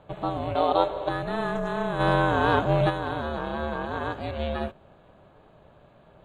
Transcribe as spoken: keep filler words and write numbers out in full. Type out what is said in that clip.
ربنا